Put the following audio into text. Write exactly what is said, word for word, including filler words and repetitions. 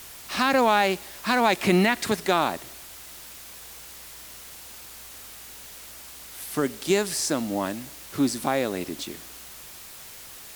How do I, how do I connect with God? Forgive someone who's violated you.